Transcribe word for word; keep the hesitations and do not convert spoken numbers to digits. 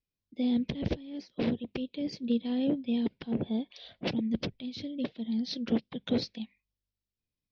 The amplifiers or repeaters derive their power from the potential difference dropped across them.